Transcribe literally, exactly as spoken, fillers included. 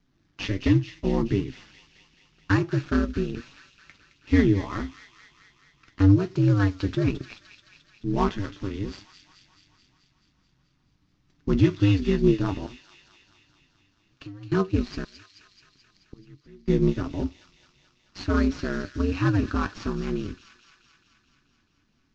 Chicken or beef? I prefer beef. Here you are. And what do you like to drink? Water, please. Would you please give me double? Can I help you, sir? Would you please give me double? Sorry, sir, we haven't got so many.